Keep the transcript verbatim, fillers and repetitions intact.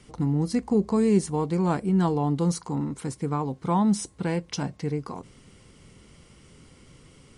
muziku koju je izvodila i na londonskom festivalu Proms pre četiri godine.